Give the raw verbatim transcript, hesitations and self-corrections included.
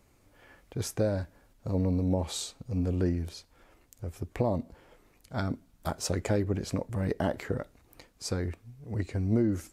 just there on the moss and the leaves of the plant. Um, that's okay, but it's not very accurate. So we can move